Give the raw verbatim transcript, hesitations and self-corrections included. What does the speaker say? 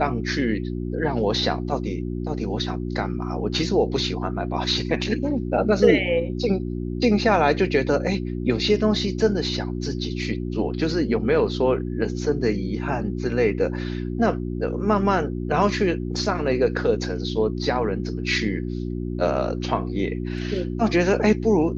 荡去，让我想到底到底我想干嘛？我其实我不喜欢买保险，但是静静下来就觉得，哎，有些东西真的想自己去做，就是有没有说人生的遗憾之类的。那慢慢，然后去上了一个课程，说教人怎么去呃创业。那我觉得，哎，不如